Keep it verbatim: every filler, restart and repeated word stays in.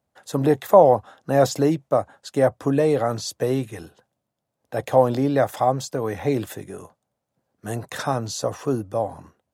som blir kvar när jag slipar ska jag polera en spegel, där Karin Lilja framstår i helfigur, med en krans av sju barn.